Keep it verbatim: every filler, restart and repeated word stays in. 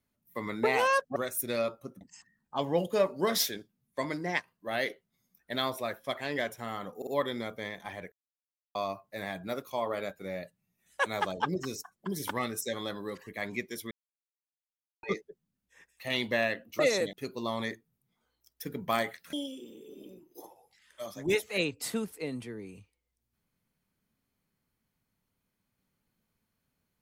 from a nap, rested up. Put the, I woke up rushing from a nap, right? And I was like, fuck, I ain't got time to order nothing. I had a call, and I had another call right after that. And I was like, let me just let me just run to seven eleven real quick. I can get this. Came back, dressing a pickle on it, took a bite. I was like, with a tooth injury.